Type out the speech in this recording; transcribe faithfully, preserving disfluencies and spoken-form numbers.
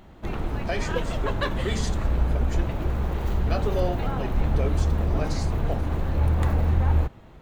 Patients with increased function, not alone, they dosed less often.